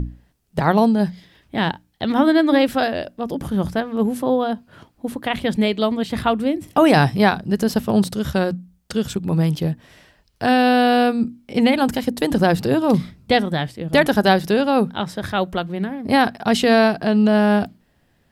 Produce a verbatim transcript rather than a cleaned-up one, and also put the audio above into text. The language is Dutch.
daar landen. Ja, en we hadden net nog even wat opgezocht. Hè? Hoeveel, uh, hoeveel krijg je als Nederlander als je goud wint? Oh ja, ja. Dit is even ons terug, uh, terugzoekmomentje. Um, in Nederland krijg je twintigduizend euro. dertigduizend euro. dertigduizend euro. Als een goudplakwinnaar. Ja, als je een... Uh,